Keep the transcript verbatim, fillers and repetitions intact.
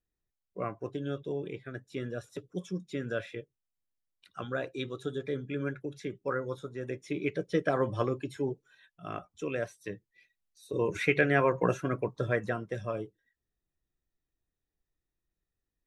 প্রতিনিয়ত এখানে চেঞ্জ আসছে, প্রচুর চেঞ্জ আসে। আমরা এই বছর যেটা ইমপ্লিমেন্ট করছি, পরের বছর যে দেখছি এটার চাইতে আরো ভালো কিছু চলে আসছে। সো সেটা নিয়ে আবার পড়াশোনা করতে হয়, জানতে হয়।